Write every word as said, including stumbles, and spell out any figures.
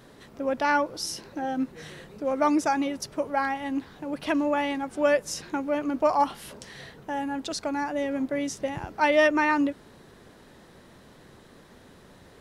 There were doubts, um, there were wrongs that I needed to put right, and we came away and I've worked, I've worked my butt off, and I've just gone out there and breezed it. I hurt my hand.